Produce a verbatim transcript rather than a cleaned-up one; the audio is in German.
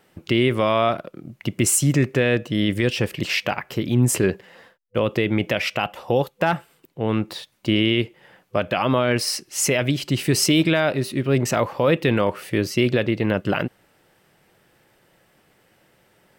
Die war die besiedelte, die wirtschaftlich starke Insel, dort eben mit der Stadt Horta, und die war damals sehr wichtig für Segler, ist übrigens auch heute noch für Segler, die den Atlantik